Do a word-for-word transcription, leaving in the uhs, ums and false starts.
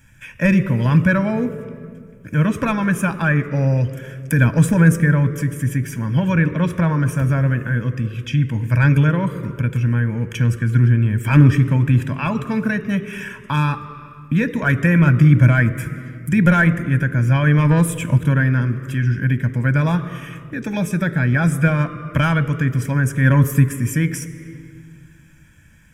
Érikou Lamperovou. Rozprávame sa aj o, teda o slovenskej Road šesťdesiatšesť som vám hovoril, rozprávame sa zároveň aj o tých Jeepoch Wrangleroch, pretože majú občianske združenie fanúšikov týchto aut konkrétne. A je tu aj téma Deep Ride. Deep Ride je taká zaujímavosť, o ktorej nám tiež už Erika povedala. Je to vlastne taká jazda práve po tejto slovenskej Road šesťdesiatšesť.